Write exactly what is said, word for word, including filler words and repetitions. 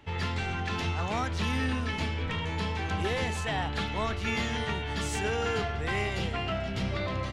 I want you, yes, I want you so bad.